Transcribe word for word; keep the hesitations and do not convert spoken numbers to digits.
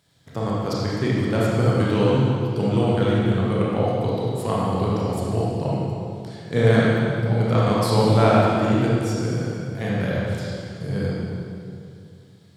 ett annat perspektiv. Därför behöver vi dra ut de långa linjerna både bakåt och framåt och inte ha för bortom. Eh, om ett annat så lär livet eh, en eh,